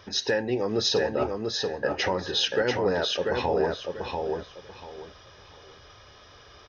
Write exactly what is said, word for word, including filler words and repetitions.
standing on the cylinder, on the cylinder and trying to scramble out of the hole of the hole.